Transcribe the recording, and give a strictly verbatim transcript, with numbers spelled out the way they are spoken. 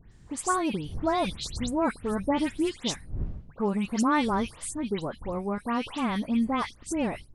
Society pledged to work for a better future. According to my life, I do what poor work I can in that spirit.